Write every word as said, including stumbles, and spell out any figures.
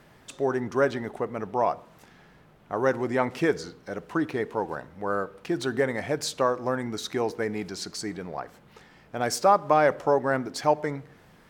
exporting dredging equipment abroad. I read with young kids at a pre-K program where kids are getting a head start learning the skills they need to succeed in life. And I stopped by a program that's helping